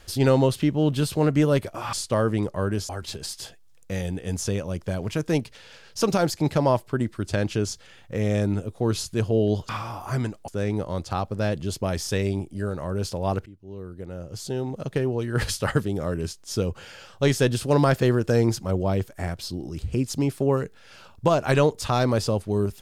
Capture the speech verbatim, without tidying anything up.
You know, most people just want to be like a starving artist, artist and, and say it like that, which I think sometimes can come off pretty pretentious. And of course, the whole oh, I'm an thing on top of that, just by saying you're an artist, a lot of people are going to assume, okay, well, you're a starving artist. So like I said, just one of my favorite things. My wife absolutely hates me for it, but I don't tie my self-worth